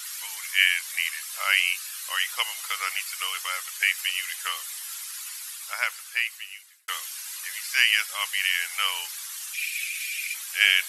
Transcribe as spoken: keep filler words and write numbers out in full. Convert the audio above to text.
food is needed, that is, are you coming because I need to know if I have to pay for you to come? I have to pay for you to come. If you say yes, I'll be there, and no, and